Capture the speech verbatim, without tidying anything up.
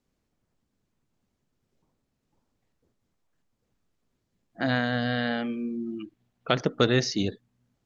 Em, ¿cuál te puedo decir?